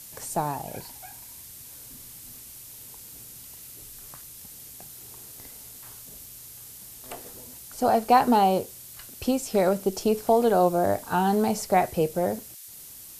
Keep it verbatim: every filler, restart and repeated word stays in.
side. So I've got my piece here with the teeth folded over on my scrap paper.